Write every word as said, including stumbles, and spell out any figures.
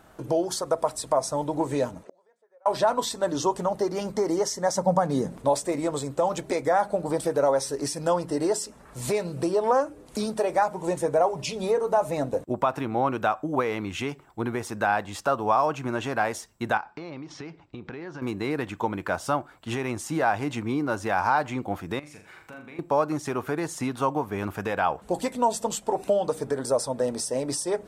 bolsa da participação do governo. O governo federal já nos sinalizou que não teria interesse nessa companhia. Nós teríamos, então, de pegar com o governo federal essa, esse não interesse, vendê-la e entregar para o governo federal o dinheiro da venda. O patrimônio da U E M G, Universidade Estadual de Minas Gerais, e da E M C, Empresa Mineira de Comunicação, que gerencia a Rede Minas e a Rádio Inconfidência, também podem ser oferecidos ao governo federal. Por que que nós estamos propondo a federalização da E M C? A E M C